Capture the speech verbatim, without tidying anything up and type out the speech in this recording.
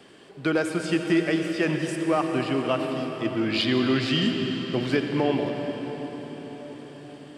de la Société haïtienne d'histoire, de géographie et de géologie, dont vous êtes membre